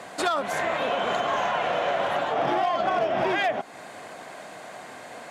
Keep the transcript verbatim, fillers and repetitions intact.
Jumps.